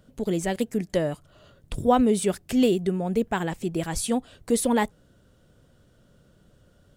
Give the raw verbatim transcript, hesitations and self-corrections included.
pour les agriculteurs. Trois mesures clés demandées par la fédération que sont la